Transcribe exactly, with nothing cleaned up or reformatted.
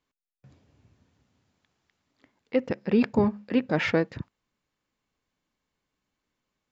это рико рикошет